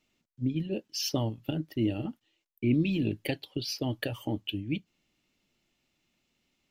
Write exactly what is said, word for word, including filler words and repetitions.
mille cent vingt et un et mille quatre cent quarante-huit.